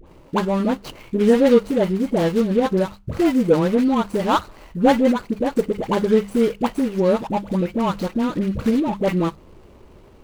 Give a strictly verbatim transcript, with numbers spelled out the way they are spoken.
Avant le match, ils avaient reçu la visite à la zone verte de leur président, événement assez rare. Valdemar Kita s'était adressé à ses joueurs en promettant à chacun une prime en cas de main.